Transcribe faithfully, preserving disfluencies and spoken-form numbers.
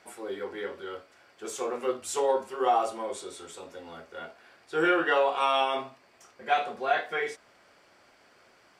Hopefully you'll be able to just sort of absorb through osmosis or something like that. So here we go. Um, I got the black face.